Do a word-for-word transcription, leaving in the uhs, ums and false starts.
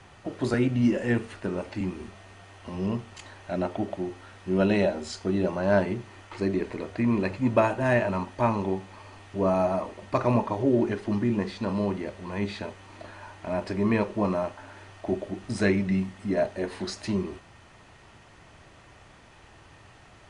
kuku zaidi ya elfu thelathini. Mm. Ana kuku ni layers kwa ajili ya mayai zaidi ya thelathini, lakini baadaye ana mpango wa mpaka mwaka huu elfu mbili na ishirini na moja unaisha, anategemea kuwa na kuku zaidi ya elfu sitini.